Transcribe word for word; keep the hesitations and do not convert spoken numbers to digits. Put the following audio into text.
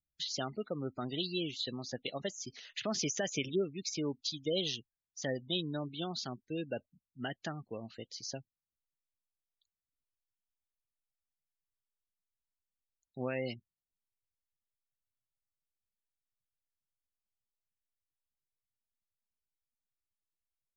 c'est un peu comme le pain grillé, justement. Ça fait, en fait, c'est, je pense que c'est ça, c'est lié, vu que c'est au petit-déj, ça met une ambiance un peu, bah, matin, quoi, en fait, c'est ça. Ouais,